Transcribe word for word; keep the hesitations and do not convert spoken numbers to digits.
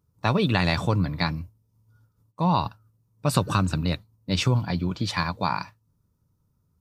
แต่ว่าอีกหลายๆคนเหมือนกันก็ประสบความสำเร็จในช่วงอายุที่ช้ากว่า